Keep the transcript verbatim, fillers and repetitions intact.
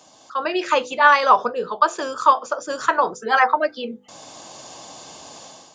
เขาไม่มีใครคิดอะไรหรอกคนอื่นเขาก็ซื้อเขาซื้อขนมซื้ออะไรเข้ามากิน